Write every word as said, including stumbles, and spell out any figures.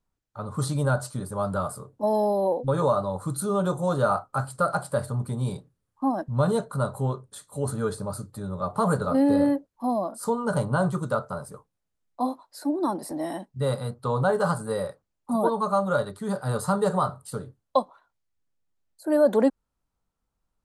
あの、不思議な地球ですね、ワンダーアース。おー。もう要は、あの、普通の旅行じゃ飽きた、飽きた人向けに、はマニアックなコー、コースを用意してますっていうのがパンフレットがい。あって、へえ、はい。その中に南極ってあったんですよ。あ、そうなんですね。で、えっと、成田発で9はい。日間ぐらいできゅうひゃく、あ、さんびゃくまん一人。あ、それはどれ